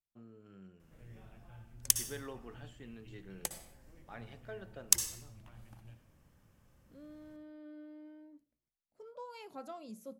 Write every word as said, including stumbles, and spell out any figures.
디벨롭을 할 수 있는지를 많이 헷갈렸다는 거잖아. 음, 혼동의 과정이 있었지.